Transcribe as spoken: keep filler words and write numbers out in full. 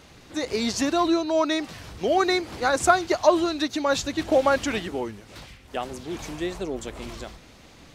Ejderi alıyor No Name. No Name yani sanki az önceki maçtaki komentörü gibi oynuyor. Yalnız bu üçüncü ejder olacak Engizcan.